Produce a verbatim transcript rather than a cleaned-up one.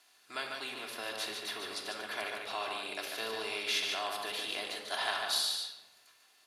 Mobley referred to, to his Democratic Party affiliation after he entered the House.